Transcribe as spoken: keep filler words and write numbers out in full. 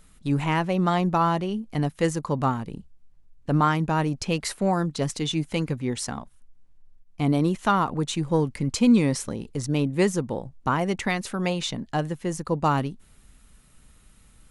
You have a mind-body and a physical body. The mind-body takes form just as you think of yourself. And any thought which you hold continuously is made visible by the transformation of the physical body